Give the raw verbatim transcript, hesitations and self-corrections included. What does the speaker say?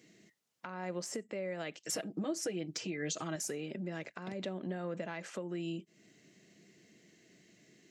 I will sit there like mostly in tears, honestly, and be like, I don't know that I fully